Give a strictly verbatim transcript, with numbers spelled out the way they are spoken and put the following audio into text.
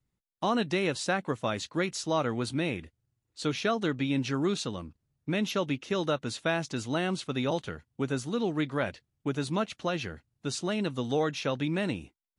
On a day of sacrifice great slaughter was made. So shall there be in Jerusalem. Men shall be killed up as fast as lambs for the altar, with as little regret, with as much pleasure. The slain of the Lord shall be many.